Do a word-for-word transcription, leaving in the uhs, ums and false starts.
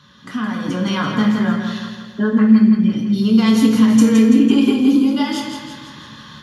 看了也就那样，但是，你你应该去看，就是你你应该是。